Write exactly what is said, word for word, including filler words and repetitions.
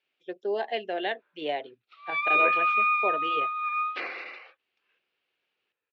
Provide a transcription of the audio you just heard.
Fluctúa el dólar diario, hasta dos veces por día.